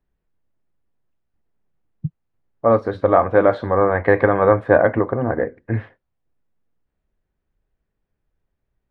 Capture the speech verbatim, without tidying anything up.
خلاص قشطة، لا ما تقلقش المرة دي، أنا كده كده ما دام فيها أكل وكده أنا جاي.